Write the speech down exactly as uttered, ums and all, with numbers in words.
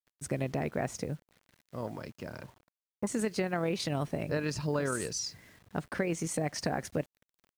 is going to digress to. Oh my God. This is a generational thing. That is hilarious. Of crazy sex talks, but